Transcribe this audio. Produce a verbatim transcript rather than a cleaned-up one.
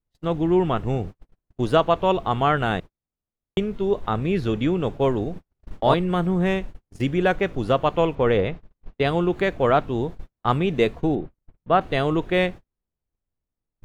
কৃষ্ণগুৰুৰ মানুহ, পূজা পাতল আমাৰ নাই, কিন্তু আমি যদিও নকৰোঁ, অইন মানুহে যিবিলাকে পূজা পাতল কৰে তেওঁলোকে কৰাটো আমি দেখোঁ বা তেওঁলোকে